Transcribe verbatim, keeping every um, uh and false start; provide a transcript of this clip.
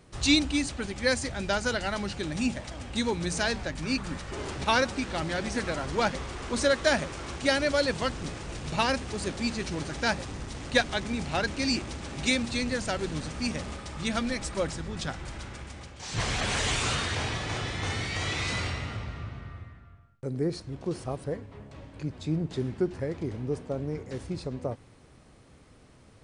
चीन की इस प्रतिक्रिया से अंदाजा लगाना मुश्किल नहीं है कि वो मिसाइल तकनीक में भारत की कामयाबी से डरा हुआ है। उसे लगता है कि आने वाले वक्त में भारत उसे पीछे छोड़ सकता है। क्या अग्नि भारत के लिए गेम चेंजर साबित हो सकती है? ये हमने एक्सपर्ट से पूछा। संदेश बिल्कुल साफ है कि चीन चिंतित है कि हिंदुस्तान ने ऐसी क्षमता